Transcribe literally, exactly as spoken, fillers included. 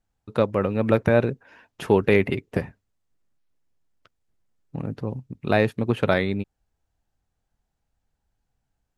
कब बढ़ोगे, अब लगता है यार छोटे ही ठीक थे। मैं तो लाइफ में कुछ रहा ही नहीं।